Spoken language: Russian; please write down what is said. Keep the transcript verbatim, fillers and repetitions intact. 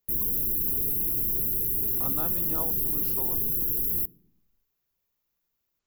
Она меня услышала.